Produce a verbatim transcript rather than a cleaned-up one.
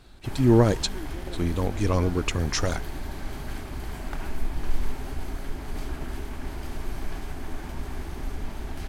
Keep to your right so you don't get on the return track.